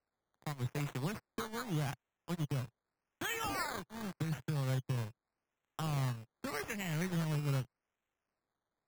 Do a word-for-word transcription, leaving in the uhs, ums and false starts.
conversation. What's still where you at? Where'd you go? There you are! They're still right there. Um, so raise your hand. Raise your hand. What up?